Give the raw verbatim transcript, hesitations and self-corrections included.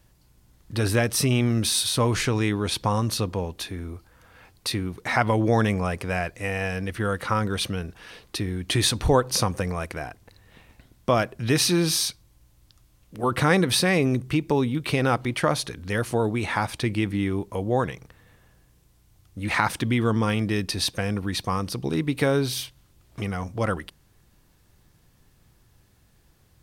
Does that seem socially responsible to to have a warning like that? And if you're a congressman, to to support something like that? But this is, we're kind of saying, people, you cannot be trusted. Therefore, we have to give you a warning. You have to be reminded to spend responsibly because, you know, what are we?